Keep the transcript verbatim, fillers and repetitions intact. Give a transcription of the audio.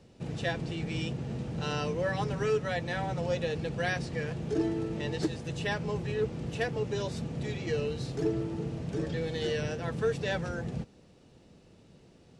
Chap T V. Uh, we're on the road right now on the way to Nebraska, and this is the Chapmobile, Chapmobile Studios. We're doing a uh, our first ever